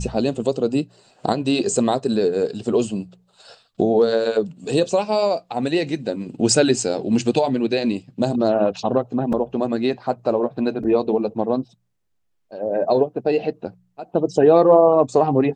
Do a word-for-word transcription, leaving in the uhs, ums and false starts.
حاليا في الفتره دي عندي السماعات اللي اللي في الاذن، وهي بصراحه عمليه جدا وسلسه ومش بتقع من وداني مهما اتحركت مهما رحت ومهما جيت، حتى لو رحت النادي الرياضي ولا اتمرنت، آه، او رحت في اي حته، حتى في السياره بصراحه مريحه.